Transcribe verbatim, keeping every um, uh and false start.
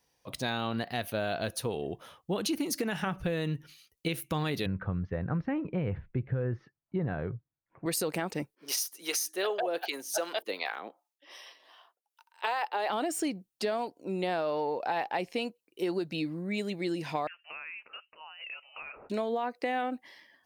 lockdown ever at all. What do you think is going to happen if Biden comes in? I'm saying if because, you know... We're still counting. You're still working something out. I, I honestly don't know. I, I think it would be really, really hard. No lockdown.